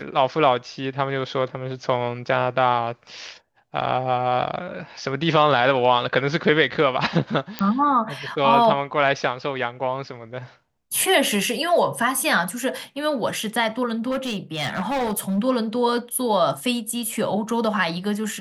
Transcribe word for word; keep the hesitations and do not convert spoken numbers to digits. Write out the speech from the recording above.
老夫老妻，他们就说他们是从加拿大啊、呃什么地方来的我忘了，可能是魁北克吧。哦他就说他哦，们过来享受阳光什么的。确实是因为我发现啊，就是因为我是在多伦多这边，然后从多伦多坐飞机去欧洲的话，一个就是。